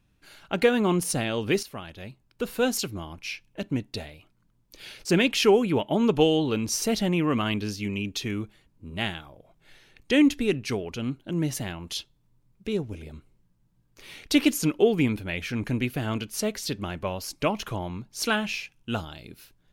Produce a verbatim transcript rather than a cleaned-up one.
are going on sale this Friday, the first of March, at midday. So make sure you are on the ball and set any reminders you need to now. Don't be a Jordan and miss out. Be a William. Tickets and all the information can be found at sextedmyboss.com slash live.